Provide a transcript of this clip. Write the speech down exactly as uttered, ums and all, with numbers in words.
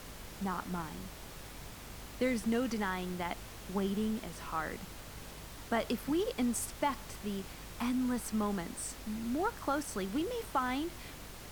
not mine. There's no denying that waiting is hard. But if we inspect the endless moments more closely, we may find